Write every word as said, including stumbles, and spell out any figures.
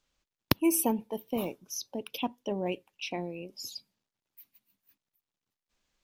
He sent the figs, but kept the ripe cherries.